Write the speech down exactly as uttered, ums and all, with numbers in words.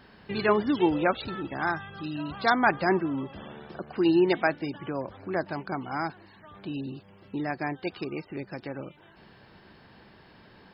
ပြည်ထောင်စုကိုရောက်ရှိနေတာဒီကျားမတန်းတူအခွင့်အရေးနဲ့ပတ်သက်ပြီးတော့ကုလသမဂ္ဂမှာဒီညီလာခံတက်ခဲ့တယ်ဆိုတဲ့အခါကျတော့